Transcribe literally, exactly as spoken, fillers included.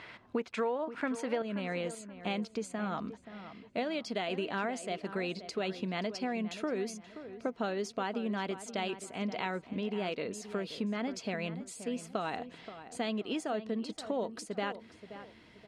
Withdraw from civilian areas and disarm. Earlier today, the R S F agreed to a humanitarian truce proposed by the United States and Arab mediators for a humanitarian ceasefire, saying it is open to talks about